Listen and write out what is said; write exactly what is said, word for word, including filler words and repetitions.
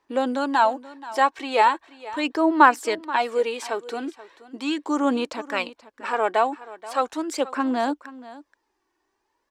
लन्दनाव, जाफरीआ फैगौ merchant Ivory सावथुन दि गुरुनि थाखाय भारतआव सावथुन सेबखांनो